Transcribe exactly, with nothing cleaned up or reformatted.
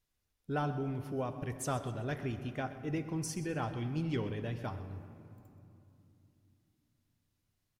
L'album fu apprezzato dalla critica ed è considerato il migliore dai fan.